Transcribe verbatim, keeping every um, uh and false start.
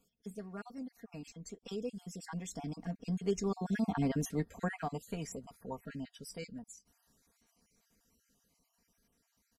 is the relevant information to aid a user's understanding of individual line items reported on the face of the four financial statements.